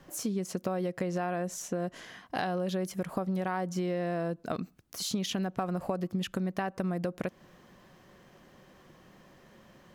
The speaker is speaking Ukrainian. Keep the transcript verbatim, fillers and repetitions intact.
Це той, який зараз лежить в Верховній Раді, точніше, напевно, ходить між комітетами і допрацює.